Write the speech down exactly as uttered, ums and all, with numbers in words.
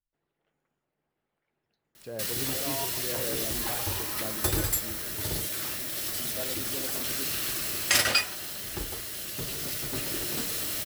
Cioè, è proprio difficile vedere la faccia sbagliata. Bella visione competitiva.